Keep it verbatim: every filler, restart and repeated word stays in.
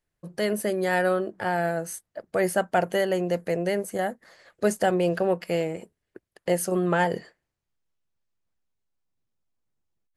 te enseñaron a, s- por esa parte de la independencia, pues también como que es un mal.